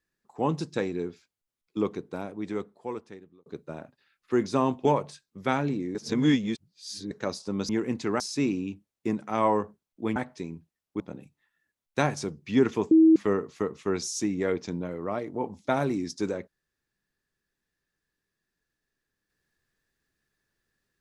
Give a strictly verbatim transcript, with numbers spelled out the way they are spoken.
quantitative look at that. We do a qualitative look at that. For example, what value you customers you're interacting see in our when acting with money. That's a beautiful thing for, for, for a C E O to know, right? What values do that